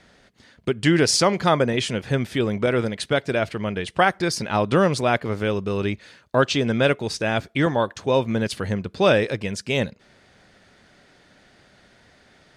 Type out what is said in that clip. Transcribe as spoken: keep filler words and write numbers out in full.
But due to some combination of him feeling better than expected after Monday's practice and Al Durham's lack of availability, Archie and the medical staff earmarked twelve minutes for him to play against Gannon.